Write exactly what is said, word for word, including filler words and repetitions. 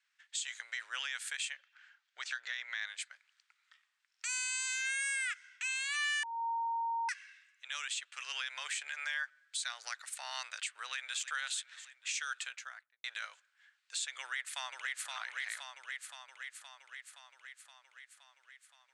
so you can be really efficient with your game management. You notice you put a little emotion in there, sounds like a fawn that's really in distress, sure to attract any doe. The single reed fawn, reed fawn, reed fawn, reed fawn, reed fawn, reed fawn, reed fawn, reed fawn, reed fawn.